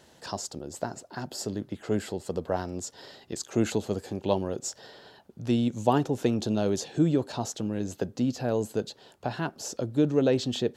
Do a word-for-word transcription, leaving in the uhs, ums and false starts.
customers. That's absolutely crucial for the brands. It's crucial for the conglomerates. The vital thing to know is who your customer is, the details that perhaps a good relationship